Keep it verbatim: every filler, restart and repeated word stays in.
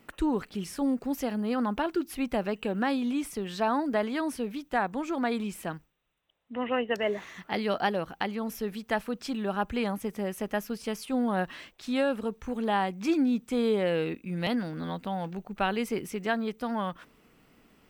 Tours qu'ils sont concernés. On en parle tout de suite avec Maëlys Jahan d'Alliance Vita. Bonjour Maëlys. Bonjour Isabelle. Alors, Alliance Vita, faut-il le rappeler, hein, cette, cette association euh, qui œuvre pour la dignité euh, humaine. On en entend beaucoup parler ces, ces derniers temps. Euh,